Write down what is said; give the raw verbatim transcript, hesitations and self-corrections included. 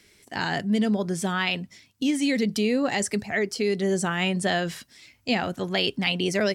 uh, minimal design easier to do as compared to the designs of, you know, the late nineties, early